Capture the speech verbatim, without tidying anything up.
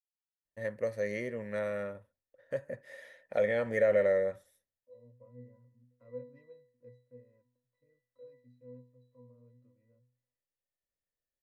Ejemplo a seguir, una... alguien admirable, la verdad. Oh, vaya. A ver, dime, este, ¿qué, qué decisiones has tomado en tu vida?